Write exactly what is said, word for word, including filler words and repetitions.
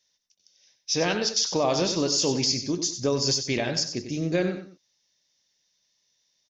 Seran excloses les sol·licituds dels aspirants que tinguen